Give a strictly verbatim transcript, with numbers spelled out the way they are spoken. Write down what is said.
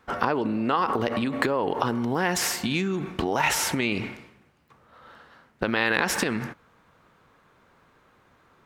I will not let you go unless you bless me." The man asked him,